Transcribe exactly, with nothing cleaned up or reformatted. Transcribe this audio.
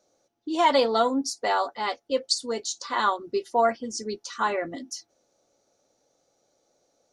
He had a loan spell at Ipswich Town before his retirement.